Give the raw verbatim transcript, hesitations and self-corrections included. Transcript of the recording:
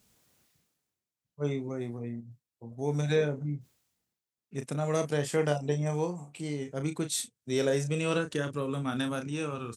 वही वही वही वो मेरे अभी इतना बड़ा प्रेशर डाल रही हैं वो कि अभी कुछ रियलाइज भी नहीं हो रहा क्या प्रॉब्लम आने वाली है और